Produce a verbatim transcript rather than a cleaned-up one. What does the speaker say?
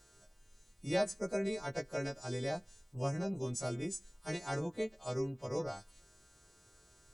याच प्रकरणी अटक करण्यात आलेल्या वर्णन गोन्साल्विस आणि ॲडव्होकेट अरुण परोरा